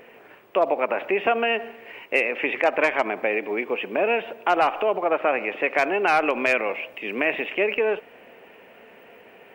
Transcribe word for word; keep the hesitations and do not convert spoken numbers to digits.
Το αποκαταστήσαμε, ε, φυσικά τρέχαμε περίπου είκοσι μέρες, αλλά αυτό αποκαταστάθηκε. Σε κανένα άλλο μέρος της Μέσης Κέρκυρας